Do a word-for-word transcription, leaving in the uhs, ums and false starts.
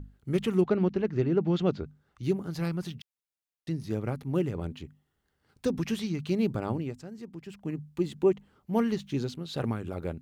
مےٚ چھےٚ لوٗکن متعلق دٔلیٖلہٕ بوزمژٕ یم أنزراونمژ زیورات مٔلۍ ہیوان چھِ، تہٕ بہٕ چھس یہ یقینی بناوُن یژھان ز بہٕ چھس کُنہِ پٔزۍ پٲٹھۍ مۄلٕلِس چیزس منٛز سرمایہ لاگان۔